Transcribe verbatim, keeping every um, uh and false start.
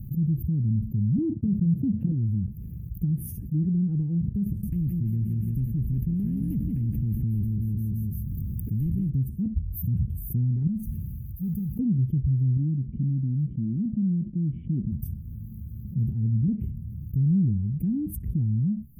wo die Frau aber noch genug davon zu Hause. Das wäre dann aber auch das Einzige, was sie heute mal nicht einkaufen muss. Während des Abfrachtvorgangs wird der eigentliche Passagier des Canadian routiniert geschildert. Mit einem Blick, der mir ganz klar